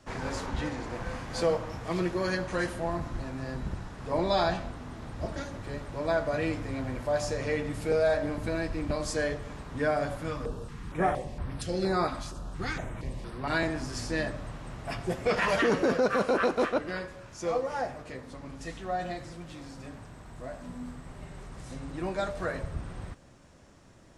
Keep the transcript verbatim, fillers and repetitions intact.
And that's what Jesus did. So I'm going to go ahead and pray for him, and then don't lie. Okay. Okay. Don't lie about anything. I mean, if I say, hey, do you feel that? And you don't feel anything, don't say, yeah, I feel it. Right. Be totally honest. Right. Okay. Lying is a sin. Okay? So, all right. Okay, so I'm going to take your right hand, because that's what Jesus did. Right? And you don't got to pray.